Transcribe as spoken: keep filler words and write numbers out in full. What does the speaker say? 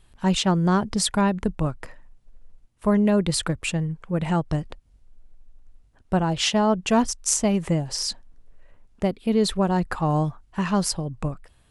I shall not describe the book, for no description would help it. But I shall just say this, that it is what I call a household book.